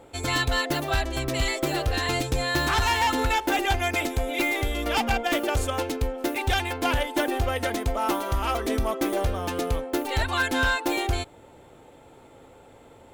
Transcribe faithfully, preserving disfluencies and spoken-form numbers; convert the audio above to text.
Nyama tofauti pejo kainya. Ala kuna pejo noni. Nyama beja so. Ijani pa ijani pa ijani pa. Oli mo kiyama.